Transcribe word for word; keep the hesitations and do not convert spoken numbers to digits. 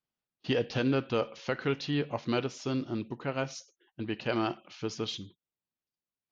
He attended the Faculty of Medicine in Bucharest and became a physician.